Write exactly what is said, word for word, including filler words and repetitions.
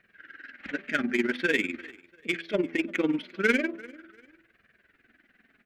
that can be received. If something comes through,